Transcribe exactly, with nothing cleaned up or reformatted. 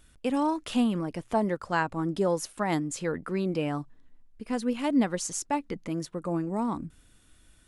It all came like a thunderclap on Gil's friends here at Greendale, because we had never suspected things were going wrong.